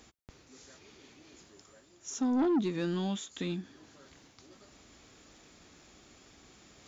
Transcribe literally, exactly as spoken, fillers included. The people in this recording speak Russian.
салон девяностый